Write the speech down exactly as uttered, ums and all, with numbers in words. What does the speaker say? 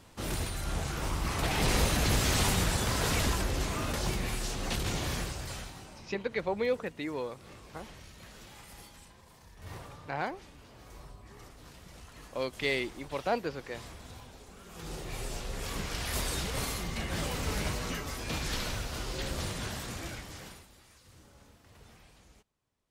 Siento que fue muy objetivo. ¿Ah? Ajá. Ok, ¿importantes o qué?